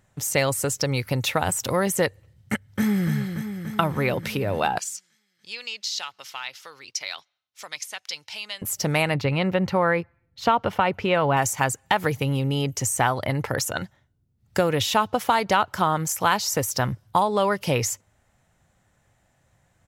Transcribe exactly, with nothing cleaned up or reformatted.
Sales system you can trust, or is it a real P O S? You need Shopify for retail. From accepting payments to managing inventory, Shopify P O S has everything you need to sell in person. Go to shopify.com slash system, all lowercase.